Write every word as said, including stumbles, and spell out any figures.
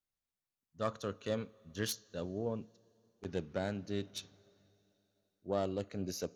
Doctor Kim dressed the wound with a bandage while looking disappointed.